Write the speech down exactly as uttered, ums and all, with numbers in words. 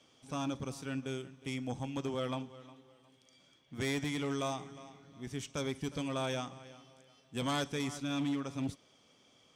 സംസ്ഥാന president T Muhammad വേളം, വേദിയിലുള്ള വിശിഷ്ട വ്യക്തിത്വങ്ങളായ ജമാഅത്തെ ഇസ്ലാമിയുടെ സംസ്ഥാന